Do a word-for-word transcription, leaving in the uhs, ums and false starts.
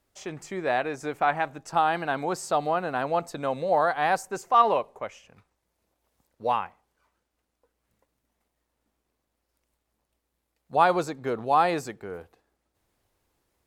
To that is, if I have the time and I'm with someone and I want to know more, I ask this follow-up question. Why? Why was it good? Why is it good?